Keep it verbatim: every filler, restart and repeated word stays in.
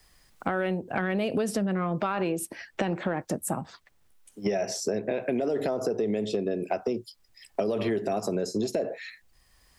our, in, our innate wisdom in our own bodies then correct itself. Yes. And another concept they mentioned, and I think I would love to hear your thoughts on this, and just that